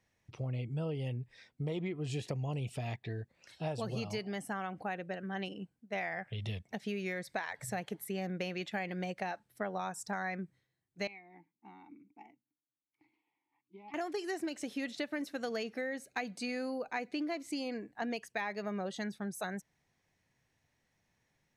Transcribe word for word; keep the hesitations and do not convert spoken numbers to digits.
point eight million. Maybe it was just a money factor as well. Well, he did miss out on quite a bit of money there. He did. A few years back. So I could see him maybe trying to make up for lost time there. Um, but yeah, I don't think this makes a huge difference for the Lakers. I do. I think I've seen a mixed bag of emotions from Suns.